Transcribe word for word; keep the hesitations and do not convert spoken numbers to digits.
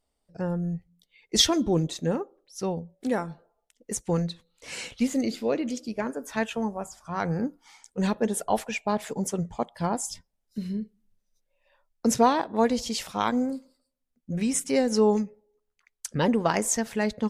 ähm, ist schon bunt, ne? So. Ja. Ist bunt. Lieschen, ich wollte dich die ganze Zeit schon mal was fragen und habe mir das aufgespart für unseren Podcast. Mhm. Und zwar wollte ich dich fragen, wie es dir so, ich meine, du weißt ja vielleicht noch,